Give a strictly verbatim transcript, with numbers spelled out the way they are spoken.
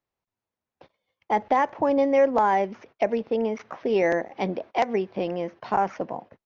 At that point in their lives, everything is clear and everything is possible.